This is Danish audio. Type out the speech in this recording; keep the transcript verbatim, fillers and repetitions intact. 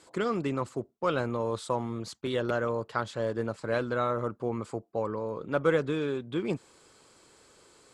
bakgrund inom fotbollen och som spelare och kanske dina föräldrar höll på med fotboll. Och när började du, du inte?